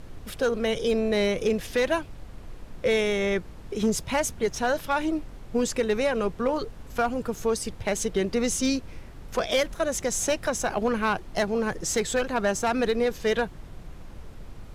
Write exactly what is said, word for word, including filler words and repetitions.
med en, øh, en fætter. Øh, hendes pas bliver taget fra hende. Hun skal levere noget blod, før hun kan få sit pas igen. Det vil sige, forældrene skal sikre sig, at hun, har, at hun har, seksuelt har været sammen med den her fætter